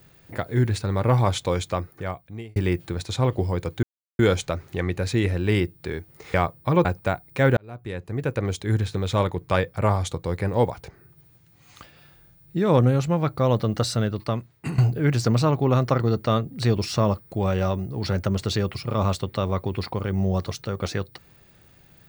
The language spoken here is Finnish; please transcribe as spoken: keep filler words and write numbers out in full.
yhdistelmärahastoista ja niihin liittyvästä salkunhoitotyöstä ja mitä siihen liittyy. Ja aloitetaan, että käydään läpi, että mitä tämmöiset yhdistelmäsalkut tai rahastot oikein ovat. Joo, no jos mä vaikka aloitan tässä, niin tota, yhdistelmäsalkuillehan tarkoitetaan sijoitussalkkua ja usein tämmöistä sijoitusrahasto- tai vakuutuskorin muotoista, joka sijoittaa